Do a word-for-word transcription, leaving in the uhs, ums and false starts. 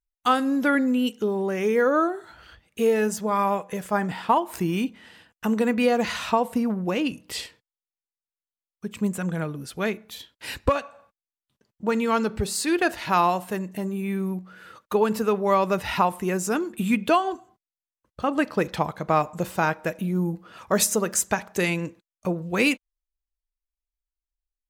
underneath layer is, well, if I'm healthy, I'm going to be at a healthy weight, which means I'm going to lose weight. But when you're on the pursuit of health and, and you go into the world of healthyism, you don't publicly talk about the fact that you are still expecting a weight.